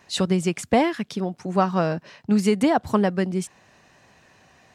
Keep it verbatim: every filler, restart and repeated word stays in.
sur des experts qui vont pouvoir euh, nous aider à prendre la bonne décision.